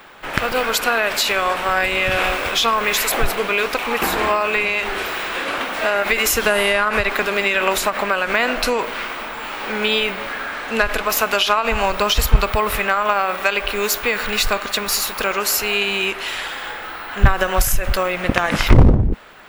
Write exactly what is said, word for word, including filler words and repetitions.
Pa dobro, šta reći, ovaj, žao mi je što smo izgubili utakmicu, ali e, vidi se da je Amerika dominirala u svakom elementu. Mi ne treba sad da žalimo, došli smo do polufinala, veliki uspjeh, ništa, okrećemo se sutra Rusiji i nadamo se toj medalji.